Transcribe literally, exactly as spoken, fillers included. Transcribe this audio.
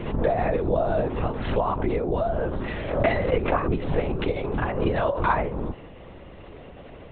bad it was, how sloppy it was, and it got me thinking. I, you know, I